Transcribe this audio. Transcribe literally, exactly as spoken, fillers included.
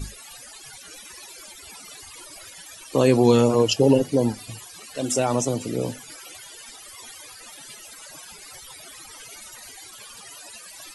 طيب والشغل اصلا كام ساعة مثلا في اليوم؟